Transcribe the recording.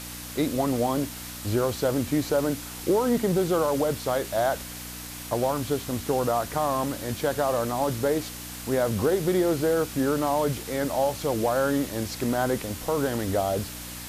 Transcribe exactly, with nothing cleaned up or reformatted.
eight one one, zero seven two seven, or you can visit our website at alarm system store dot com and check out our knowledge base. We have great videos there for your knowledge, and also wiring and schematic and programming guides.